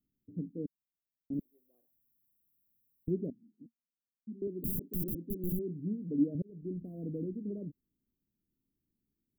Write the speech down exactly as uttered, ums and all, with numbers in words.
सकते हैं ठीक है। वो भी बढ़िया है, जब विल पावर बढ़ेगी थोड़ा